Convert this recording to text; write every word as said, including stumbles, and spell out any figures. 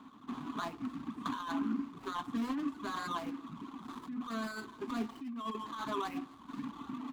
like, um, dresses that are, like, super, it's like she knows how to, like,